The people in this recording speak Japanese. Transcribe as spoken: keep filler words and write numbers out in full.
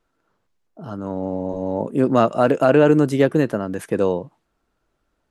あのーよ、まあ、ある、あるあるの自虐ネタなんですけど、